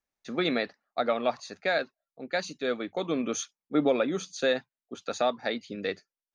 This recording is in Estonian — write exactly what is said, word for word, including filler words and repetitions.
võimeid, aga on lahtised käed, on käsitöö või kodundus võib olla just see, kust ta saab häid hindeid.